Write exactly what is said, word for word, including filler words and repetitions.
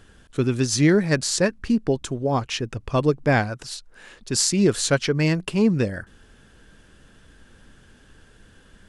For the vizier had set people to watch at the public baths, to see if such a man came there.